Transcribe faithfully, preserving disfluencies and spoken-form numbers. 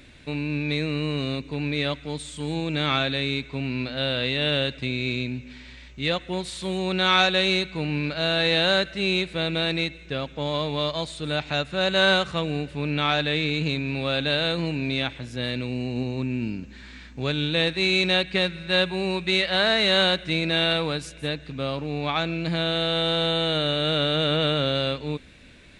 منكم يقصون عليكم آياتي يقصون عليكم آياتي فمن اتقى وأصلح فلا خوف عليهم ولا هم يحزنون والذين كذبوا بآياتنا واستكبروا عنها